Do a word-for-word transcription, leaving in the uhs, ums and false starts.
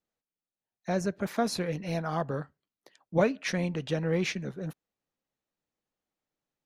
As a professor in Ann Arbor, White trained a generation of